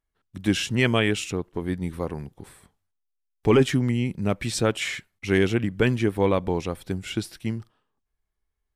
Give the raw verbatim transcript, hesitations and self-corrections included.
gdyż nie ma jeszcze odpowiednich warunków. Polecił mi napisać, że jeżeli będzie wola Boża w tym wszystkim,